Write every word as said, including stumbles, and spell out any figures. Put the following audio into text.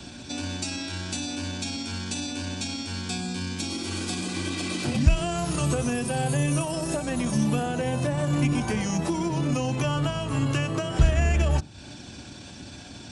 何のため誰のために生まれて生きてゆくのかな